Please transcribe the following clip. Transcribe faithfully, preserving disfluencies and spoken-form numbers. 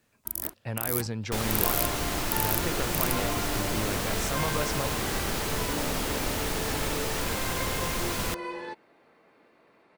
and I was enjoying life. And I think our finances can be like that. Some of us might